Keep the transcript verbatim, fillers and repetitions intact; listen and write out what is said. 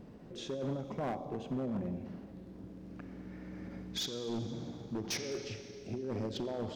At seven o'clock this morning. So the church here has lost